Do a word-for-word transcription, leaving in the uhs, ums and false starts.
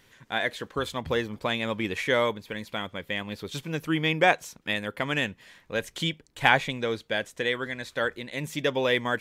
Uh, extra personal plays. Been playing M L B The Show. Been spending some time with my family. So it's just been the three main bets, and they're coming in. Let's keep cashing those bets. Today we're going to start in N C double A March